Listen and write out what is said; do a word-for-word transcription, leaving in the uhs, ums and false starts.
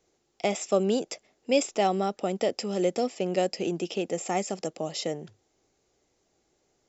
as for meat, Miss Thelma pointed to her little finger to indicate the size of the portion